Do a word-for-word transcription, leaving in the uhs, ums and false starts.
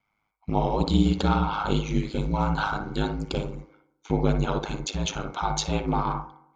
我依家喺愉景灣行欣徑，附近有停車場泊車嗎